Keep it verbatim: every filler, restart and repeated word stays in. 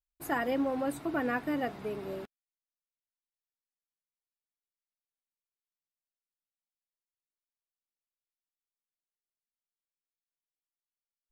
सारे मोमोज को बनाकर रख देंगे।